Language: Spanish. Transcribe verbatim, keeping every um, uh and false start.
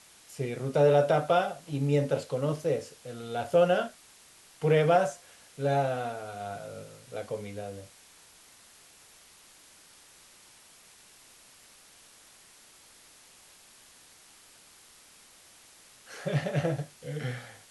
Sí, ruta de la tapa y mientras conoces la zona, pruebas la, la comida. de-